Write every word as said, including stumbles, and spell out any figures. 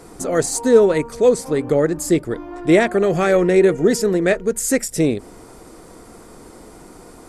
are still a closely guarded secret. The Akron, Ohio native recently met with six teams.